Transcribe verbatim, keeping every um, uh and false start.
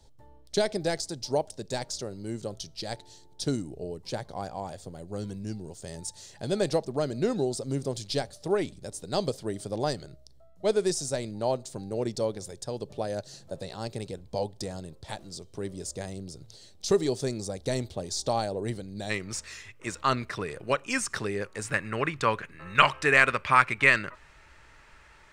Jak and Daxter dropped the Daxter and moved on to Jak two, or Jak two for my Roman numeral fans. And then they dropped the Roman numerals and moved on to Jak three. That's the number three for the layman. Whether this is a nod from Naughty Dog as they tell the player that they aren't going to get bogged down in patterns of previous games and trivial things like gameplay, style, or even names is unclear. What is clear is that Naughty Dog knocked it out of the park again